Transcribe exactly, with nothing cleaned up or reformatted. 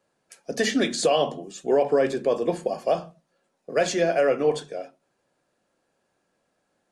Additional examples were operated by the Luftwaffe, Regia Aeronautica,